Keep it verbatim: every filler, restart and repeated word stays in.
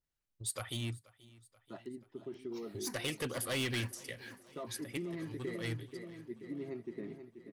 مستحيل. مستحيل تخش جوه البيت. مستحيل تبقى في اي بيت يعني. طب مستحيل اديني تبقى هنت موجودة في اي تاني، بيت. اديني هنت تاني.